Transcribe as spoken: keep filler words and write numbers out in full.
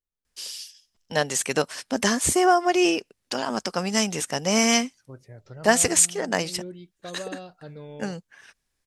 なんですけど、まあ男性はあまりドラマとか見ないんですかね。そうですね。ドラ男性が好きな内容じゃ、マよりかは、あの、うん。